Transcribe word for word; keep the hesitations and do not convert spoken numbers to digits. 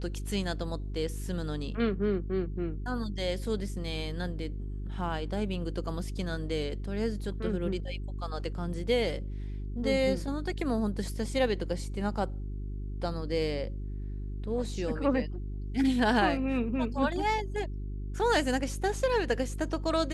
ときついなと思って進むのに。うんうんうんうんなので、そうですね。なんで、はい、ダイビングとかも好きなんで、とりあえずちょっとフロリうんうんダ行こうかなって感じで、で、うんうんその時も本当下調べとかしてなかったので、どうしよすごい。うみたいな。はい。うんうんうもうとりんあえず、そうなんですよ。なんか下調べとかしたところで、